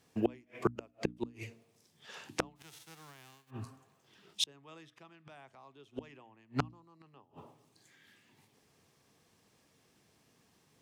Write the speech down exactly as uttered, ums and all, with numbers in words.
wait productively. Don't just sit around saying, well, he's coming back, I'll just wait on him. No, no, no, no, no.